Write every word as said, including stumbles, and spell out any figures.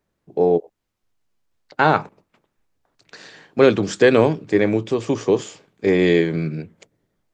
O, ah, bueno, el tungsteno tiene muchos usos. Eh,